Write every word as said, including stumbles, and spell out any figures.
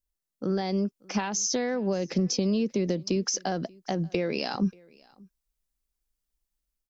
Lancaster would continue through the Dukes of Aveiro.